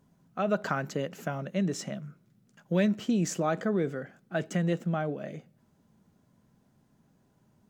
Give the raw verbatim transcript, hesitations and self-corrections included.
of the content found in this hymn. When peace like a river attendeth my way,